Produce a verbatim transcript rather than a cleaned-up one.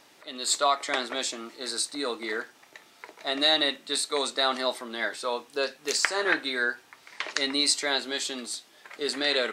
in the stock transmission is a steel gear, and then it just goes downhill from there. So the, the center gear in these transmissions is made out of